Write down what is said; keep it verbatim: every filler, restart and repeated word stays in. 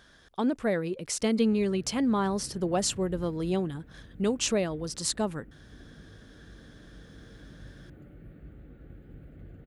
On the prairie, extending nearly ten miles to the westward of Leona, no trail was discovered.